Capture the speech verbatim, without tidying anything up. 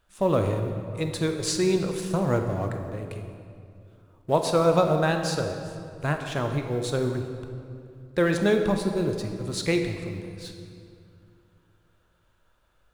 Follow him into a scene of thorough bargain-making. Whatsoever a man soweth, that shall he also reap. There is no possibility of escaping from this.